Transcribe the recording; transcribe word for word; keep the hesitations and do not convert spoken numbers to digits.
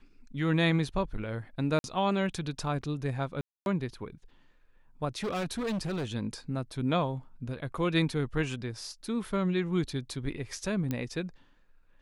Your name is popular, and does honor to the title they have adorned it with. But you are too intelligent not to know that according to a prejudice too firmly rooted to be exterminated,